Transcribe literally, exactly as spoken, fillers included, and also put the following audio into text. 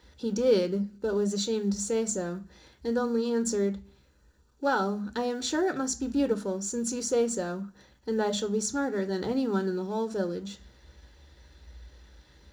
He did, but was ashamed to say so, and only answered, "Well, I am sure it must be beautiful, since you say so, and I shall be smarter than any one in the whole village."